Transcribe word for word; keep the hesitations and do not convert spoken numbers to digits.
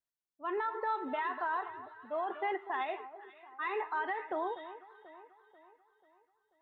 One of the back are dorsal side and other two